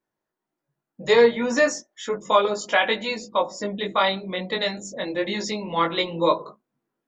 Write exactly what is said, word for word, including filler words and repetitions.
Their uses should follow strategies of simplifying maintenance and reducing modeling work.